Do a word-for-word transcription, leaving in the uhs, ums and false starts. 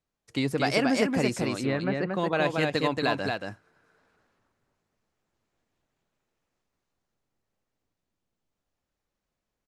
Que yo sepa, que yo Hermes, sepa, Hermes es carísimo. Y Hermes, y Hermes es como para, es como gente, para gente con plata. Con plata.